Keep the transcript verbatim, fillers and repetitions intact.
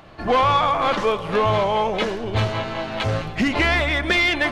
What was wrong? He gave me